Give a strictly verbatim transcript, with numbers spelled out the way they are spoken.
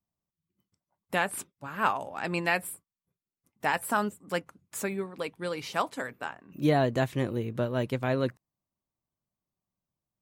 That's wow. I mean, that's that sounds like so you were like really sheltered then. Yeah, definitely. But like if I look